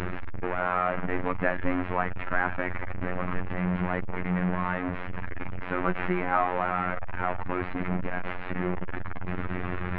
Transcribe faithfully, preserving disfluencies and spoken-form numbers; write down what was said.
Uh, they looked at things like traffic, they looked at things like waiting in lines. So let's see how, uh, how close we can get to